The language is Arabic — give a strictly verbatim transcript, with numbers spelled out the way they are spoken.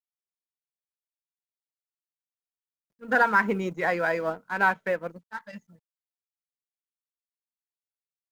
سندرة مع هنيدي أيوه، أيوه، أنا عارفاه برضه، بس مش عارفة اسمه.